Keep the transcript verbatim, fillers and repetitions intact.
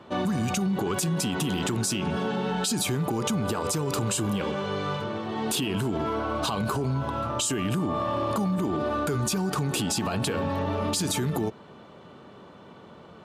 位于中国经济地理中心，是全国重要交通枢纽。铁路、航空、水路、公路等交通体系完整，是全国